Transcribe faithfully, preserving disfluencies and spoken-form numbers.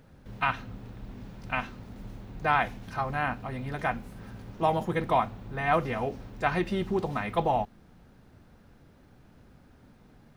อ่ะอ่ะได้คราวหน้าเอาอย่างนี้แล้วกันลองมาคุยกันก่อนแล้วเดี๋ยวจะให้พี่พูดตรงไหนก็บอก